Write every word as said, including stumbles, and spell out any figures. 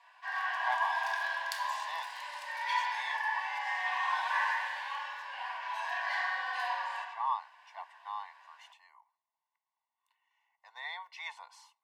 John chapter nine, verse two. In the name of Jesus,